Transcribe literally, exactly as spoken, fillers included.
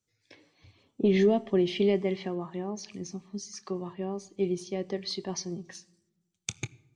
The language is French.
Il joua pour les Philadelphia Warriors, les San Francisco Warriors et les Seattle SuperSonics.